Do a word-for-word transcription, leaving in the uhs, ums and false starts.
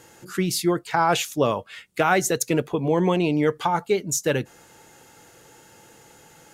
increase your cash flow. Guys, that's going to put more money in your pocket instead of